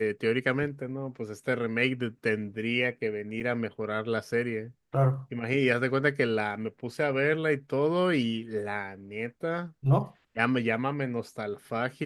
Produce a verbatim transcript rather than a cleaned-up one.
eh, teóricamente, ¿no? Pues este remake de- tendría que venir a mejorar la serie. Claro. Imagínate, ya te cuenta que la me puse a verla y todo, y la neta, ¿No? llama, llámame nostalgia.